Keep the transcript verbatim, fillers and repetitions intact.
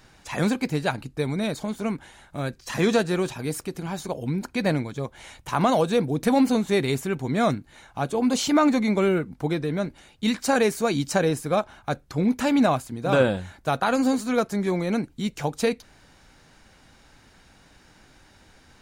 자연스럽게 되지 않기 때문에 선수는 어, 자유자재로 자기 스케이팅을 할 수가 없게 되는 거죠. 다만 어제 모태범 선수의 레이스를 보면 아, 조금 더 희망적인 걸 보게 되면 일 차 레이스와 이 차 레이스가 아, 동타임이 나왔습니다. 네. 자, 다른 선수들 같은 경우에는 이 격차의